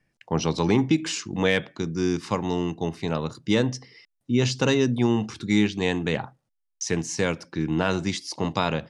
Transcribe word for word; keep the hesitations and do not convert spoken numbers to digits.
com os Jogos Olímpicos, uma época de Fórmula um com um final arrepiante e a estreia de um português na N B A. Sendo certo que nada disto se compara